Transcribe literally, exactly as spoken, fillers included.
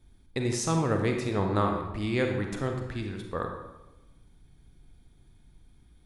In the summer of eighteen oh nine, Pierre returned to Petersburg.